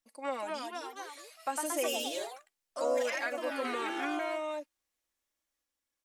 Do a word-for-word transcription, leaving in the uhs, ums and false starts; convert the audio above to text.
Es como, ¿pasa seguido? O algo como, no,